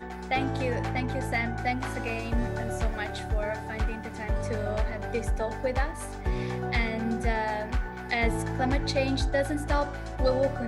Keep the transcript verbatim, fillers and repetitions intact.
Thank you. Thank you, Sam. Thanks again so much for finding the time to have this talk with us. And uh, as climate change doesn't stop, we will continue.